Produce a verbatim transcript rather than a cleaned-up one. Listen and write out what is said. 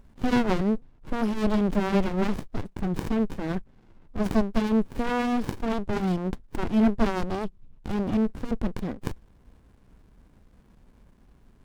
Halen, who had enjoyed a respite from Centra, was again furiously blamed for inability and incompetence.